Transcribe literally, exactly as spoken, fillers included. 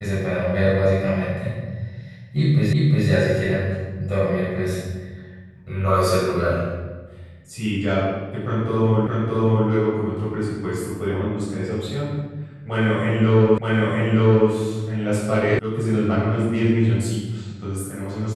que se puedan ver básicamente. Y pues, y pues ya si quieren dormir, pues lo es el lugar. Sí, ya de pronto luego con otro presupuesto podríamos buscar esa opción. Bueno, en los, bueno, en los, en las paredes creo que se nos van unos diez milloncitos. Entonces tenemos unos